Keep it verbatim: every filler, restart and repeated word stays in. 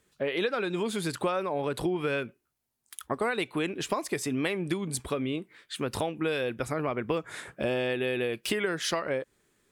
Euh, et là, dans le nouveau Suicide Squad, on retrouve euh, encore Harley Quinn. Je pense que c'est le même dude du premier. Je me trompe, là, le personnage, je me rappelle pas. Euh, le, le Killer Shark... Euh,